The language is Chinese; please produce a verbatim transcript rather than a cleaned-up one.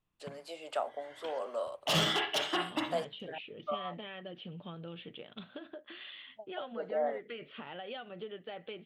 只能继续找工作了。但确实，现在大家的情况都是这样，要么就是被裁了，要么就是在被